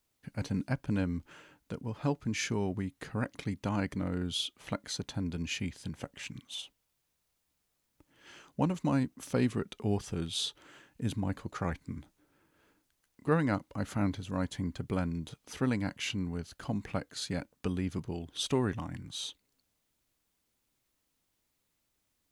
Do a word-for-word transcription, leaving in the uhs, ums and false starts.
at an eponym that will help ensure we correctly diagnose flexor tendon sheath infections. One of my favourite authors is Michael Crichton. Growing up, I found his writing to blend thrilling action with complex yet believable storylines.